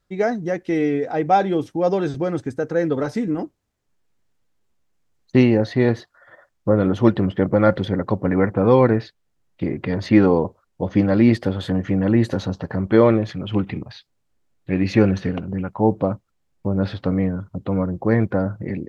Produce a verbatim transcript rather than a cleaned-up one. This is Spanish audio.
liga, ya que hay varios jugadores buenos que está trayendo Brasil, ¿no? Sí, así es. Bueno, los últimos campeonatos de la Copa Libertadores, que, que han sido o finalistas o semifinalistas hasta campeones en las últimas ediciones de la, de la Copa. Bueno, eso también a, a tomar en cuenta. El,